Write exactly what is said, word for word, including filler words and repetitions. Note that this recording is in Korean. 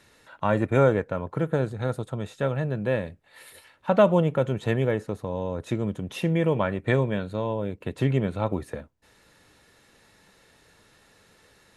아, 이제 배워야겠다. 막 그렇게 해서 해서 처음에 시작을 했는데 하다 보니까 좀 재미가 있어서 지금은 좀 취미로 많이 배우면서 이렇게 즐기면서 하고 있어요.